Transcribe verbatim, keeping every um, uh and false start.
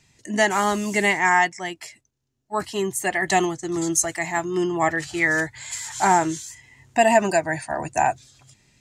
Then I'm going to add like workings that are done with the moons. Like I have moon water here, um, but I haven't got very far with that.